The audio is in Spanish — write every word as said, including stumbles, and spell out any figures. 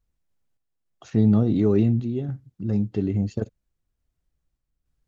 Sí, ¿no? Y hoy en día la inteligencia,